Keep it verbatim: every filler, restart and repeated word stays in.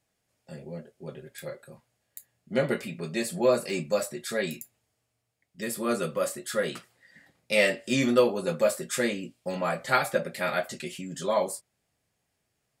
Hey, where, where did the chart go? Remember, people, this was a busted trade. This was a busted trade. And even though it was a busted trade, on my Top Step account, I took a huge loss.